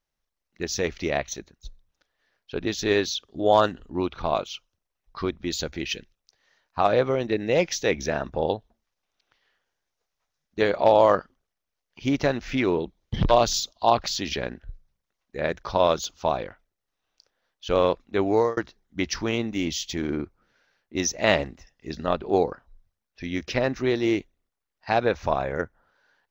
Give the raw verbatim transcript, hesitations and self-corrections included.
the safety accident. So this is one root cause, could be sufficient. However, in the next example, there are heat and fuel plus oxygen that cause fire. So the word between these two is and, is not or. So you can't really have a fire